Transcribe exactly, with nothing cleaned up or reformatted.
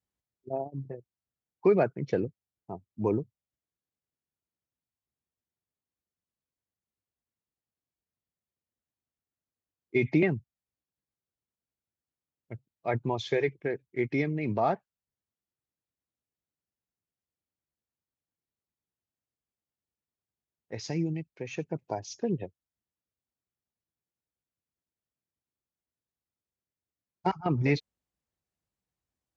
याद है। कोई बात नहीं, चलो। हाँ, बोलो। एटीएम। एटमॉस्फेरिक। एटीएम नहीं, बार। ऐसा यूनिट प्रेशर का पास्कल है। हाँ हाँ, ब्लेस।